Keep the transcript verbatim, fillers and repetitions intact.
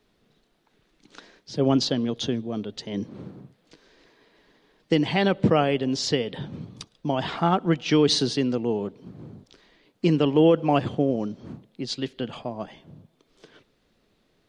So First Samuel two, one to ten. Then Hannah prayed and said, "My heart rejoices in the Lord. In the Lord my horn is lifted high.